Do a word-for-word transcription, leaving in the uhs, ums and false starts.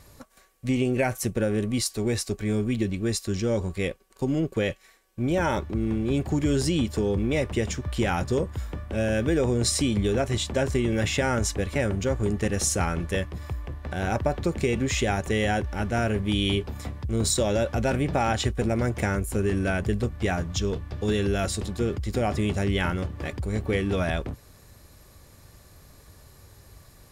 Vi ringrazio per aver visto questo primo video di questo gioco che comunque mi ha mh, incuriosito, mi è piaciucchiato, eh, ve lo consiglio, dateci, dategli una chance perché è un gioco interessante, eh, a patto che riusciate a, a darvi, non so, a, a darvi pace per la mancanza del, del doppiaggio o del sottotitolato in italiano, ecco che quello è